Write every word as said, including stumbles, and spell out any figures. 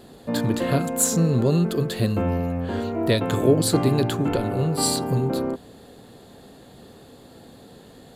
mit Herzen, Mund und Händen, der große Dinge tut an uns und